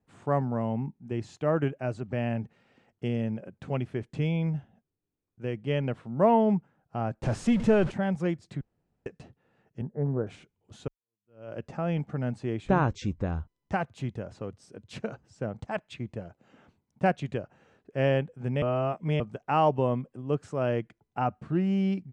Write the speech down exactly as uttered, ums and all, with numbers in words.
from Rome. They started as a band in twenty fifteen. They, again, they're from Rome. Uh, tacita translates to sit in English. So the Italian pronunciation. Tacita. Tacita. So it's a ch sound. Tacita. Tacita. And the name uh, of the album, it looks like Apri